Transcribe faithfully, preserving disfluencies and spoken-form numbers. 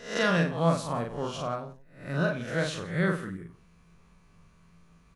Down at once, my poor child, and let me dress your hair for you.